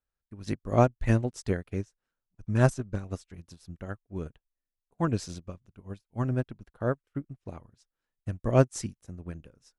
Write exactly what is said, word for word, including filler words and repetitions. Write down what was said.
It was a broad paneled staircase with massive balustrades of some dark wood, cornices above the doors ornamented with carved fruit and flowers, and broad seats in the windows.